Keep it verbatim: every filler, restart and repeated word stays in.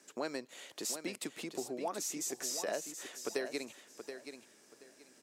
women to speak to people who want to see success, but they're getting, but they're getting